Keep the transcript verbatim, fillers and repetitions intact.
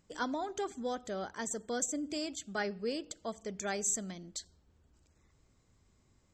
The amount of water as a percentage by weight of the dry cement.